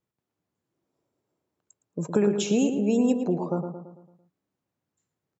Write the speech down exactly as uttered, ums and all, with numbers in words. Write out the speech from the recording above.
включи винни пуха